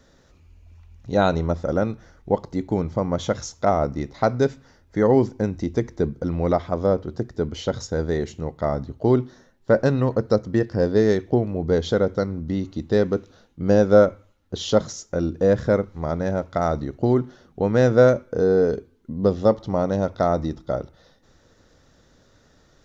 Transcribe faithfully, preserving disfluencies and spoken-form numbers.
يعني مثلا وقت يكون فما شخص قاعد يتحدث، في عوض أنت تكتب الملاحظات وتكتب الشخص هذا شنو قاعد يقول، فإنه التطبيق هذا يقوم مباشرة بكتابة ماذا الشخص الآخر معناها قاعد يقول وماذا بالضبط معناها قاعد يتقال.